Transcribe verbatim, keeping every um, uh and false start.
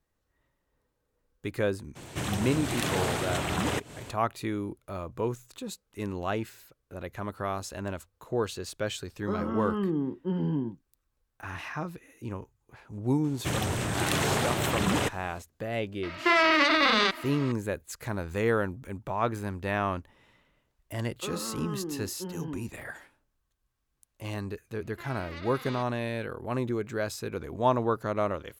Because many people that I talk to, uh, both just in life that I come across, and then of course, especially through my work, mm-hmm. I have, you know, wounds from the past, stuff from the past, baggage, things that's kind of there and, and bogs them down. And it just seems to still be there. And they're, they're kind of working on it or wanting to address it, or they want to work on it, or they